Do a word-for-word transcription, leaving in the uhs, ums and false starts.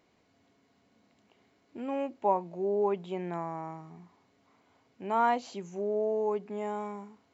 ну погодина на сегодня